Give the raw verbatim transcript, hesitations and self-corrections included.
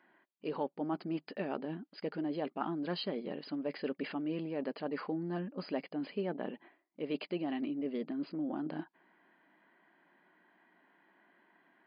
i hopp om att mitt öde ska kunna hjälpa andra tjejer som växer upp i familjer där traditioner och släktens heder är viktigare än individens mående.